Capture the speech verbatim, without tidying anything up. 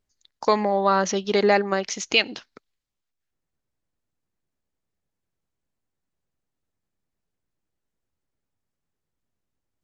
¿cómo va a seguir el alma existiendo?